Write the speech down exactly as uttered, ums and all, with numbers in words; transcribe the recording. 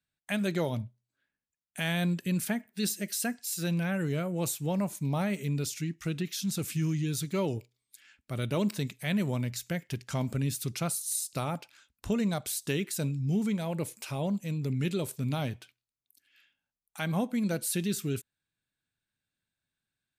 And they go on. And in fact, this exact scenario was one of my industry predictions a few years ago. But I don't think anyone expected companies to just start pulling up stakes and moving out of town in the middle of the night. I'm hoping that cities will